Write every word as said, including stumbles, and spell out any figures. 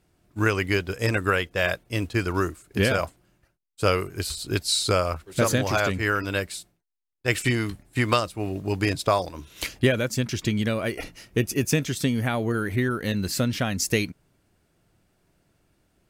really good to integrate that into the roof itself. Yeah. So it's it's uh, something we'll have here in the next next few few months. We'll we'll be installing them. Yeah, that's interesting. You know, I, it's it's interesting how we're here in the Sunshine State.